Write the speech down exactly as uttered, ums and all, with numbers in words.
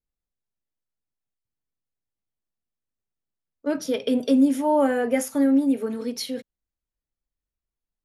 OK et et niveau, heu, gastronomie, niveau nourriture